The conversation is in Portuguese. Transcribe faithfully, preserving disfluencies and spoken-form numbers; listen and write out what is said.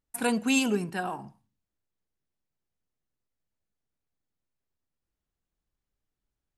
tranquilo, então.